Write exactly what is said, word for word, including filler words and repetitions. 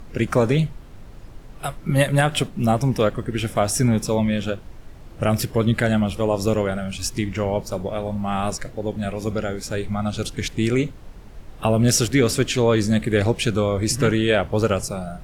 príklady? A mňa, mňa čo na tomto ako kebyže fascinuje celom je, že v rámci podnikania máš veľa vzorov, ja neviem, že Steve Jobs alebo Elon Musk a podobne, rozoberajú sa ich manažerské štýly, ale mne sa vždy osvedčilo ísť niekedy aj hlbšie do histórie a pozerať sa